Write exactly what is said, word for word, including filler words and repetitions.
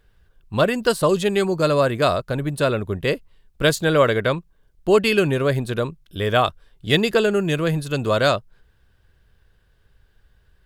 మరింత సౌజన్యము గలవారిగా కనిపించాలనుకుంటే ప్రశ్నలు అడగడం, పోటీలు నిర్వహించడం లేదా ఎన్నికలను నిర్వహించడం ద్వారా